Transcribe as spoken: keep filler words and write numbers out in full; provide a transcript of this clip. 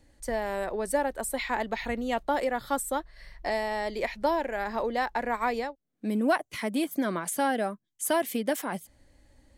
وزارة الصحة البحرينية طائرة خاصة لإحضار هؤلاء الرعايا. من وقت حديثنا مع سارة صار في دفعة